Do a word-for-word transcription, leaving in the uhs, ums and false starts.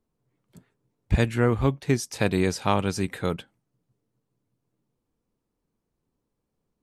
Pedro hugged his teddy as hard as he could.